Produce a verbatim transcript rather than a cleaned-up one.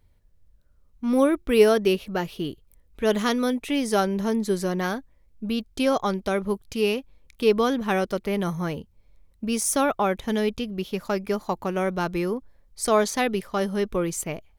মোৰ প্ৰিয় দেশবাসী, প্ৰধানমন্ত্ৰী জন ধন যোজনা বিত্তীয় অন্তৰ্ভুক্তিয়ে কেৱল ভাৰততে নহয়, বিশ্বৰ অৰ্থনৈতিক বিশেষজ্ঞসকলৰ বাবেও চৰ্চাৰ বিষয় হৈ পৰিছে।